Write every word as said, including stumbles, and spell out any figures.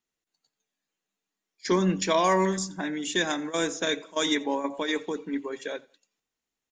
چون چارلز همیشه همراه سگهای باوفای خود میباشد.